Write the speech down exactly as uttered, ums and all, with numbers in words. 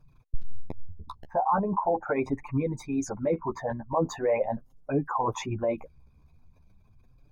The unincorporated communities of Mapleton, Monterey, and Occoquechee Lake